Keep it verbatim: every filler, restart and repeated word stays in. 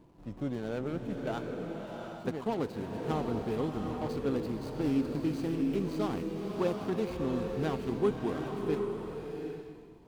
della velocità. The quality of the carbon build and the possibility of speed can be seen inside, where traditional Nauta woodwork fit